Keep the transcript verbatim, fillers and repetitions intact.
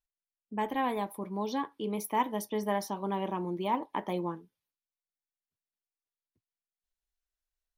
Va treballar a Formosa i més tard, després de la Segona Guerra Mundial, a Taiwan.